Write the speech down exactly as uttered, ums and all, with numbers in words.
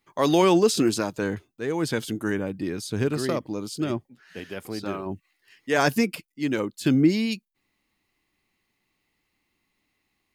our loyal listeners out there, they always have some great ideas. So hit Agreed. us up. Let us know. They, they definitely so, do. Yeah, I think, you know, to me,